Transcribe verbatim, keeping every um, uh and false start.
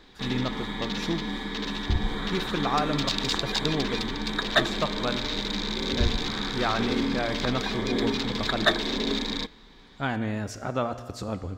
خلينا نطبق شو كيف العالم رح يستخدمه بالمستقبل يعني كنفسه هو متخلف. يعني هذا بعتقد سؤال مهم.